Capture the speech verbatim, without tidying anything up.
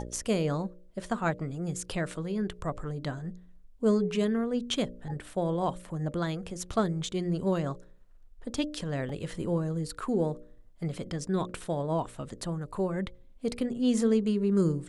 scale, if the hardening is carefully and properly done, will generally chip and fall off when the blank is plunged in the oil, particularly if the oil is cool, and if it does not fall off of its own accord, it can easily be removed